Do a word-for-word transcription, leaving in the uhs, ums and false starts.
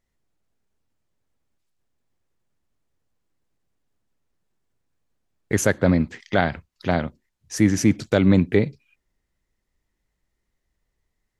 Exactamente, claro, claro. Sí, sí, sí, totalmente.